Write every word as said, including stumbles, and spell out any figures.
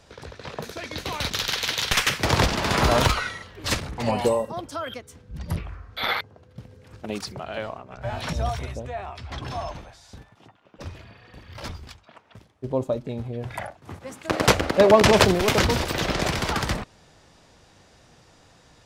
Oh my god. On target. I need some ammo. That target is down. Marvelous. People fighting here. Hey, one close to me. What the fuck?